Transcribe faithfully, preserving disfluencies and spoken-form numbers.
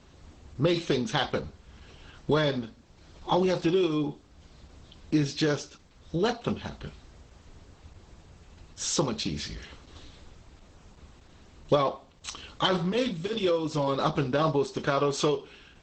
make things happen, when all we have to do is just let them happen. So much easier. Well, I've made videos on up and down bow staccato, so